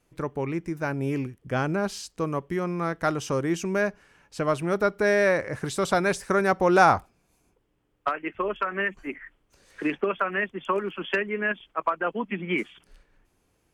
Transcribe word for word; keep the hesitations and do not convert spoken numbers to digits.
Μητροπολίτη Δανιήλ Γκάνας, τον οποίον καλωσορίζουμε. Σεβασμιότατε, Χριστός Ανέστη, χρόνια πολλά. Αληθώς Ανέστη. Χριστός Ανέστη σε όλους τους Έλληνες απανταχού της γης.